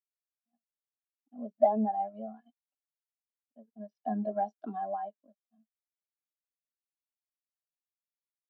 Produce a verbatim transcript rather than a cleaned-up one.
It was then that I realized I was going to spend the rest of my life with him.